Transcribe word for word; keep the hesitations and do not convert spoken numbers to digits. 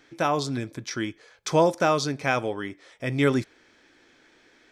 thousand infantry, twelve thousand cavalry, and nearly